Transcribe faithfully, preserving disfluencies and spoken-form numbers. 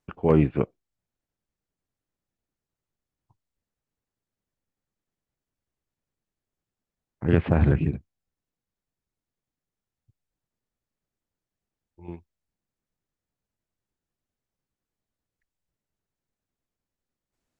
كويس بقى. حاجة سهلة كده. مم.